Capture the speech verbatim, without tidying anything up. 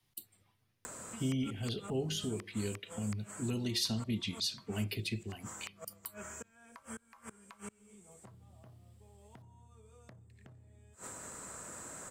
He has also appeared on Lily Savage's Blankety Blank.